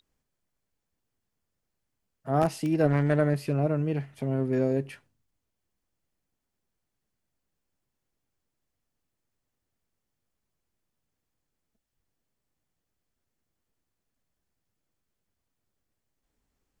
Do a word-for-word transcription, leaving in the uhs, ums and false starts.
Ah, sí, también me la mencionaron, mira, se me olvidó de hecho.